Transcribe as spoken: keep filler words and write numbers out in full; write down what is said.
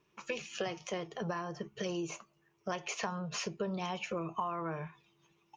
reflected about the place like some supernatural aura.